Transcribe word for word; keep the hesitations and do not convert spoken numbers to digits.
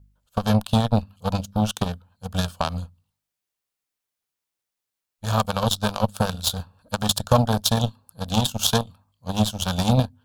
for hvem kirken og dens budskab er blevet fremmed. Vi har vel også den opfattelse, at hvis det kom dertil, at Jesus selv og Jesus alene